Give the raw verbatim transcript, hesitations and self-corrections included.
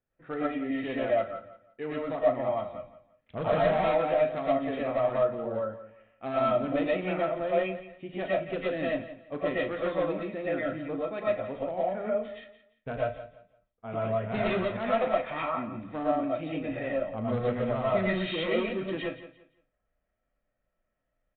craziest shit ever. It was, it was fucking awesome. Okay. I apologize for talking shit about hardcore. Um, when, when they came out and played, he kept, he kept saying, okay, first of all, the lead singer, he looked like a football coach. That's, I like that. He looked kind of like Cotton from King of the Hill. I'm looking him up. And his shades were just